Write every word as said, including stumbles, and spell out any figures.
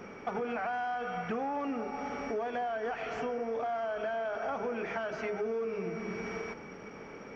العادون ولا يحصر آلاءه الحاسبون.